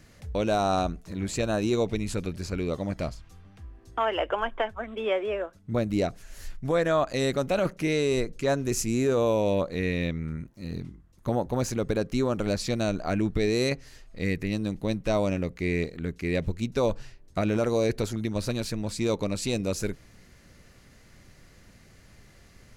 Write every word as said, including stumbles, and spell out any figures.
Hola, Luciana. Diego Penisoto te saluda. ¿Cómo estás? Hola, ¿cómo estás? Buen día, Diego. Buen día. Bueno, eh, contanos qué, qué han decidido, eh, eh, cómo, cómo es el operativo en relación al, al U P D, eh, teniendo en cuenta, bueno, lo que, lo que de a poquito a lo largo de estos últimos años hemos ido conociendo acerca